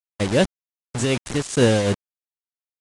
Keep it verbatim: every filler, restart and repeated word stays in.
directrice